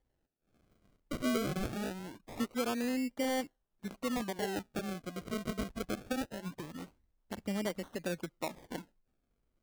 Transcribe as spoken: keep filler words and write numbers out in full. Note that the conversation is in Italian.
Sicuramente il tema dell'allattamento di fronte ad altre persone è un tema, perché non è che sia presupposto.